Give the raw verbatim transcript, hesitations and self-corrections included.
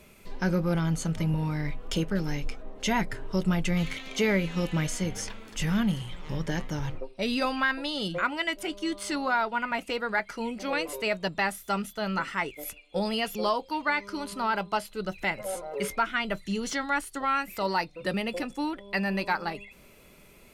Agobot on something more caper-like. Jack, hold my drink. Jerry, hold my cigs. Johnny, hold that thought. Hey, yo, mami, I'm gonna take you to uh, one of my favorite raccoon joints. They have the best dumpster in the Heights. Only us local raccoons know how to bust through the fence. It's behind a fusion restaurant, so like Dominican food, and then they got like